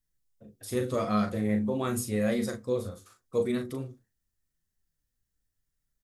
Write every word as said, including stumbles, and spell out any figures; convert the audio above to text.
¿cierto? A, a tener como ansiedad y esas cosas. ¿Qué opinas tú?